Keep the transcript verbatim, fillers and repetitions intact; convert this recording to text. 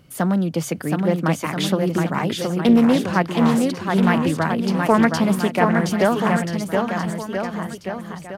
Someone you disagreed Someone with you might disagreed actually be right. Actually in the new podcast, he might be right. Former Tennessee Governor Bill Huss.